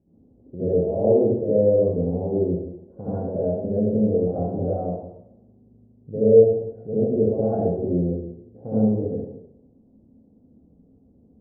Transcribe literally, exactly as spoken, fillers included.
Because all these sales and all these concepts and everything that we're talking about, they, they can be applied to tons of different